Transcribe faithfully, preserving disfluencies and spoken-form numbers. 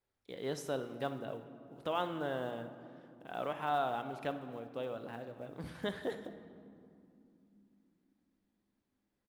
يا اسطى جامده قوي. وطبعا آه، اروح اعمل كامب موي تاي ولا حاجه، فاهم؟